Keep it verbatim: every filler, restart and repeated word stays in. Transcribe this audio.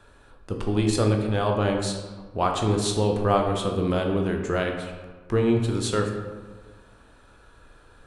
The police on the canal banks, watching the slow progress of the men with their drags, bringing to the surface